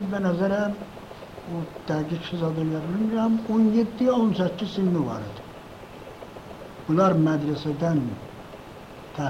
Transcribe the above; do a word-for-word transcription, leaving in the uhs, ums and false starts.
به نظرم درgi Şehzadeler bilmirəm on yeddi on səkkiz sinni var idi. Bunlar mədrəsədən